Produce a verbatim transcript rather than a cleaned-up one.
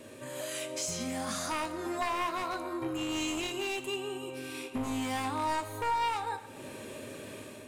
向往你的鸟魂。